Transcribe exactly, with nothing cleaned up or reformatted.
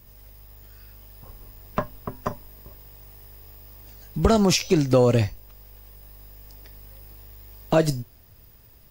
बड़ा मुश्किल दौर है। अज